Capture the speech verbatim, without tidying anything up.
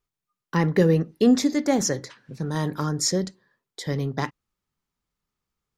"I'm going into the desert," the man answered, turning back.